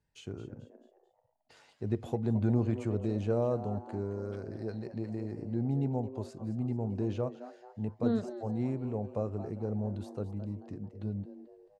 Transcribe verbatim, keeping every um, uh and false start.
Je- Il y a des problèmes de nourriture déjà, donc euh, il y a les- les- les- le minimum, possi- le minimum déjà n'est pas Hmm. disponible. On parle également de stabilité,